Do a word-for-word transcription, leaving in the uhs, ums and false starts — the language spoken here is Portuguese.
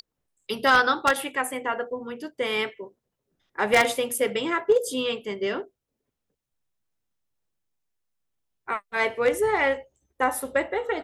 Então ela não pode ficar sentada por muito tempo. A viagem tem que ser bem rapidinha, entendeu? Aí, pois é, tá super perfeito